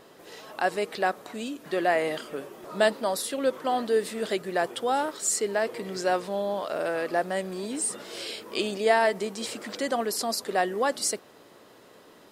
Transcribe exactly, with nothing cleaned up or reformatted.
avec l'appui de l'A R E. Maintenant, sur le plan de vue régulatoire, c'est là que nous avons euh, la mainmise et il y a des difficultés dans le sens que la loi du secteur